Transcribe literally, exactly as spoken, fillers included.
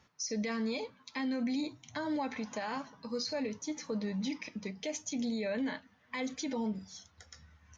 Ce dernier, anobli un mois plus tard, reçoit le titre de duc de Castiglione-Altibrandi.